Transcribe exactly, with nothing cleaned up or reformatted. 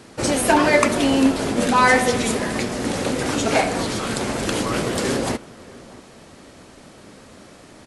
which is somewhere between Mars and Jupiter. Okay.